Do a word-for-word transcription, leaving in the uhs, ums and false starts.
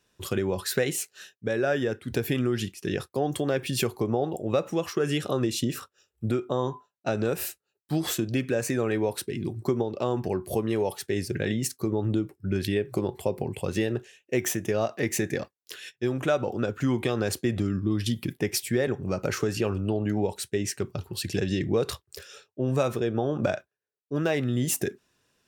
entre les workspaces, ben là il y a tout à fait une logique, c'est-à-dire quand on appuie sur commande, on va pouvoir choisir un des chiffres de un à neuf pour se déplacer dans les workspaces. Donc commande un pour le premier workspace de la liste, commande deux pour le deuxième, commande trois pour le troisième, et cetera, et cetera. Et donc là, bah, on n'a plus aucun aspect de logique textuelle, on ne va pas choisir le nom du workspace comme raccourci clavier ou autre. On va vraiment, bah, on a une liste